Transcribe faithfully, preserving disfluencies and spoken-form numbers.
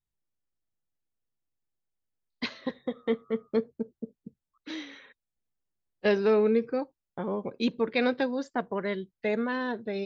Es lo único. Oh, ¿y por qué no te gusta? ¿Por el tema de